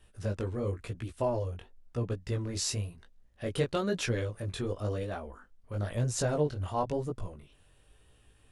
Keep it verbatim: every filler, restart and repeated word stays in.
that the road could be followed, though but dimly seen. I kept on the trail until a late hour, when I unsaddled and hobbled the pony.